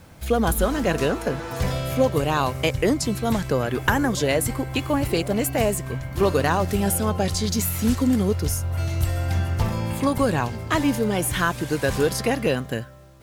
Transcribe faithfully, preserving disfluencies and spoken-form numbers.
Inflamação na garganta? Flogoral é anti-inflamatório, analgésico e com efeito anestésico. Flogoral tem ação a partir de cinco minutos. Flogoral, alívio mais rápido da dor de garganta.